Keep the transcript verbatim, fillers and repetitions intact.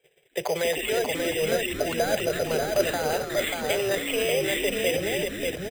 de comercio, de comercio circular la semana pasada, en la que se permite